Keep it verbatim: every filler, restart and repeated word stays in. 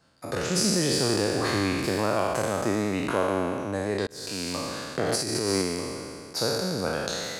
Myslím si, že se lidé uchylují k těmhle alternativním výkladům nevědeckým, pocitovým. Co je ten zbraň?